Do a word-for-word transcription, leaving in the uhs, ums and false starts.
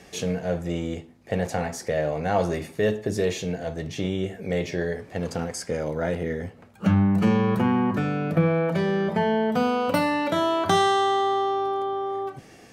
of the pentatonic scale, and that was the fifth position of the G major pentatonic scale right here.